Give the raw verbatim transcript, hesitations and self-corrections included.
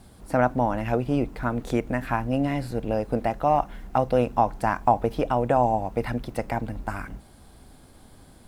สำหรับหมอนะคะวิธีหยุดความคิดนะคะง่ายๆสุดๆเลยคุณแต่ก็เอาตัวเองออกจากออกไปที่ outdoor ไปทำกิจกรรมต่าง